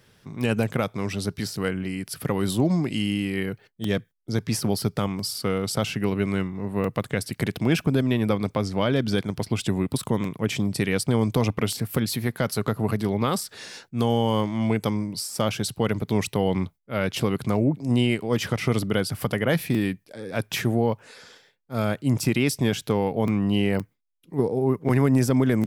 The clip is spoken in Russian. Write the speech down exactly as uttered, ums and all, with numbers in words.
неоднократно уже записывали цифровой зум, и я записывался там с Сашей Головиным в подкасте «Критмыш», куда меня недавно позвали. Обязательно послушайте выпуск, он очень интересный. Он тоже про фальсификацию, как выходил у нас, но мы там с Сашей спорим, потому что он э, человек наук, не очень хорошо разбирается в фотографии, от чего э, интереснее, что он не... У него не замылен